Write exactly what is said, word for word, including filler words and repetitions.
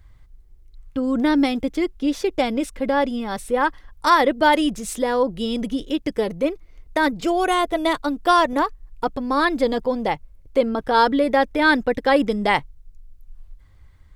Tournament च किश tennis खढारियें आसेआ हर बारी जिसलै ओह् गेंद गी हिट करदे न तां जोरै कन्नै हंकारना अपमानजनक होंदा ऐ ते मकाबले दा ध्यान भटकाई दिंदा ऐ।